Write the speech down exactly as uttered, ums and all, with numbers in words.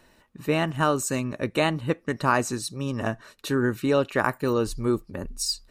Van Helsing again hypnotizes Mina to reveal Dracula's movements.